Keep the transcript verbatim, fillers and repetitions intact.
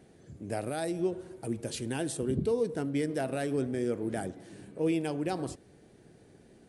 de arraigo habitacional sobre todo y también de arraigo del medio rural. Hoy inauguramos